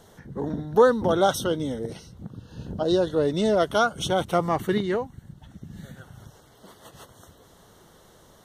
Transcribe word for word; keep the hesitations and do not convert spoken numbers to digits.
Un buen bolazo de nieve. Hay algo de nieve acá, ya está más frío.